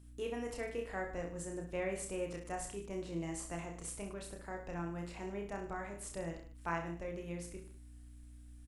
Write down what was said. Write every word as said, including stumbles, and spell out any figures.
Even the Turkey carpet was in the very stage of dusky dinginess that had distinguished the carpet on which Henry Dunbar had stood five and thirty years before.